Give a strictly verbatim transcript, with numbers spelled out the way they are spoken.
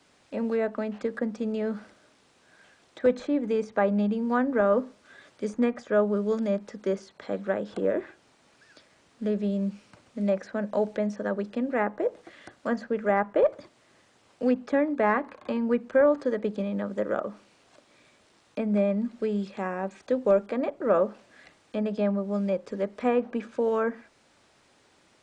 and we are going to continue to achieve this by knitting one row. This next row we will knit to this peg right here, leaving the next one open so that we can wrap it. Once we wrap it, we turn back and we purl to the beginning of the row, and then we have to work a knit row, and again we will knit to the peg before